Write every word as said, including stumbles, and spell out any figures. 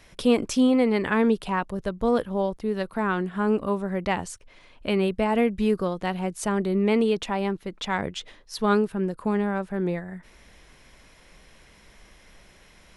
canteen and an army cap with a bullet hole through the crown hung over her desk, and a battered bugle that had sounded many a triumphant charge swung from the corner of her mirror.